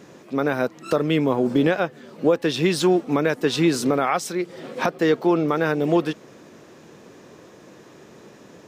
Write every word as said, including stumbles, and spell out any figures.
معناها ترميمه وبناءه وتجهيزه معناها تجهيز معناها عصري حتى يكون معناها نموذج